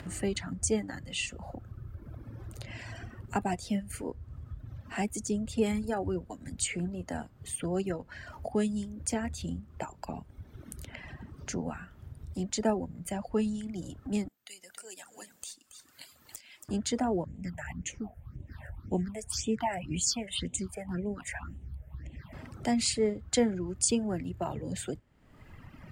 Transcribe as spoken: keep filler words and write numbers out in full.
非常艰难的时候。阿爸天父，孩子今天要为我们群里的所有婚姻家庭祷告。主啊，您知道我们在婚姻里面对的各样问题，您知道我们的难处，我们的期待与现实之间的落差。但是正如经文里保罗所